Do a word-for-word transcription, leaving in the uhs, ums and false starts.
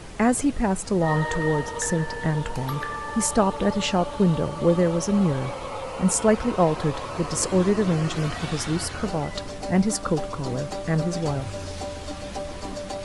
As he passed along towards Saint Antoine, he stopped at a shop window where there was a mirror, and slightly altered the disordered arrangement of his loose cravat and his coat collar and his wile.